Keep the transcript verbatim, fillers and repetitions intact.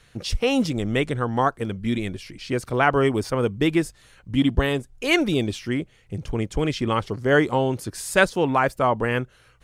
changing and making her mark in the beauty industry. She has collaborated with some of the biggest beauty brands in the industry. In twenty twenty, she launched her very own successful lifestyle brand